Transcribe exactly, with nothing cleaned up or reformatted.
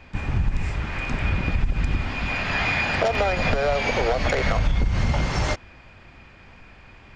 one nine zero one three knots.